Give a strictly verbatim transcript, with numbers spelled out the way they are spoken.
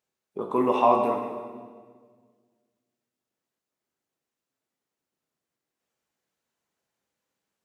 كله حاضر.